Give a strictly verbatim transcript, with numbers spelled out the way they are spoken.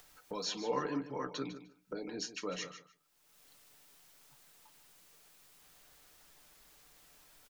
was more important than his treasure.